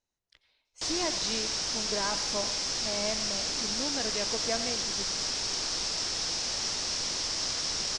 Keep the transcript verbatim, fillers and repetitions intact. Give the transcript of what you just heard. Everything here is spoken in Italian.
Sia G un grafo e M il numero di accoppiamenti di